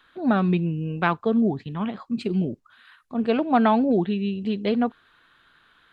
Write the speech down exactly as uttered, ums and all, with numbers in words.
lúc mà mình vào cơn ngủ thì nó lại không chịu ngủ, còn cái lúc mà nó ngủ thì thì đấy nó